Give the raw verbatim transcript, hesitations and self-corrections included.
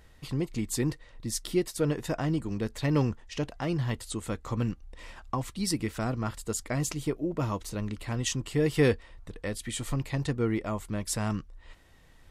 Mitglied sind, riskiert zu einer Vereinigung der Trennung, statt Einheit zu verkommen. Auf diese Gefahr macht das geistliche Oberhaupt der anglikanischen Kirche, der Erzbischof von Canterbury, aufmerksam.